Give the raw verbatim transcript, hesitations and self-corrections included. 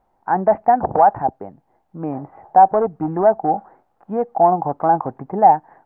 understand what happened means तापर बिलुआ को किए कौन घटना घटी थिला